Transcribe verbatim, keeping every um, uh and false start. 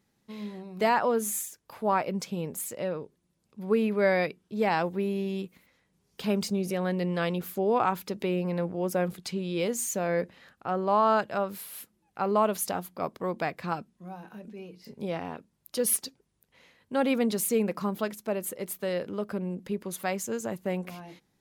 Mm. That was quite intense. It, we were, yeah, we came to New Zealand in ninety-four after being in a war zone for two years. So a lot of a lot of stuff got brought back up. Right, I bet. Yeah, just not even just seeing the conflicts, but it's it's the look on people's faces. I think right.